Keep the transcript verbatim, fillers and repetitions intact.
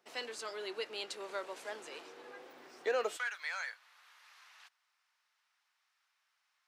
Offenders don't really whip me into a verbal frenzy. You're not afraid of me, are you?